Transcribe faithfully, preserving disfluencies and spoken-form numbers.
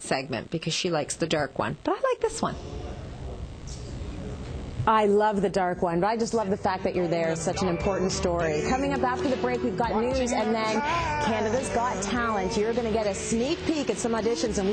segment because she likes the dark one, but I like this one. I love the dark one, but I just love the fact that you're there. It's such an important story. Coming up after the break, we've got news, and then Canada's Got Talent. You're going to get a sneak peek at some auditions, and we